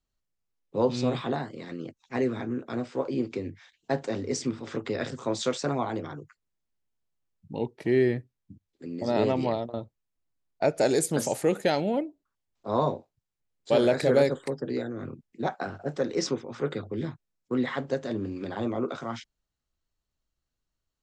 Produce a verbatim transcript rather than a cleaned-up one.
هو امم. بصراحة لا، يعني علي معلول أنا في رأيي يمكن أتقل اسم في أفريقيا آخر خمستاشر سنة هو علي معلول اوكي. انا بالنسبة انا لي يعني. ما انا اتقل اسم في بس افريقيا عموما آه ولا آخر آخر كباك؟ فترة دي يعني معلول، لا أتقل اسم في أفريقيا كلها. قول لي حد أتقل من من علي معلول آخر عشر.